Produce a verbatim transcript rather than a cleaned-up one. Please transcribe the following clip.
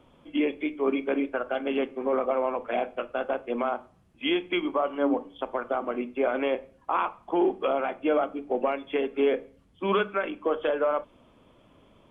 GST ચોરી કરી સરકારને જે ચૂનો લગાડવાનો પ્રયાસ કરતા હતા તેમાં જીએસટી વિભાગને મોટી સફળતા મળી છે અને આ આખું રાજ્યવ્યાપી કૌભાંડ છે તે સુરતના ઇકોસાઇડ દ્વારા